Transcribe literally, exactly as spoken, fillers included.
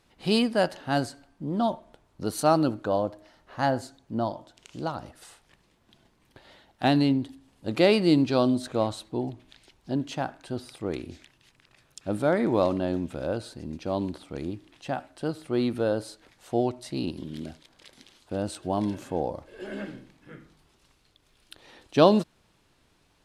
He that has not the Son of God has not life. And in, again in John's Gospel and chapter three, a very well-known verse in John three, chapter three, verse fourteen, verse one four. John